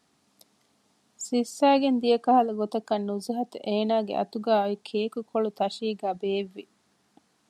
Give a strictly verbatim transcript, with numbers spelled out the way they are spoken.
ސިއްސާގެން ދިޔަކަހަލަ ގޮތަކަށް ނުޒުހަތު އޭނާގެ އަތުގައި އޮތް ކޭކު ކޮޅު ތަށީގައި ބޭއްވި